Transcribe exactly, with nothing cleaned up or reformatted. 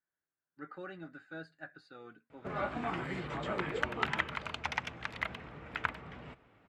Recording of the first episode of